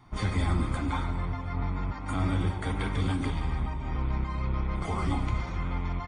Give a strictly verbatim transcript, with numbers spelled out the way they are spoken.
ചകയാൻ നിൽക്കണ്ട. കനല് കെട്ടിട്ടില്ലെങ്കിൽ പൊള്ളും.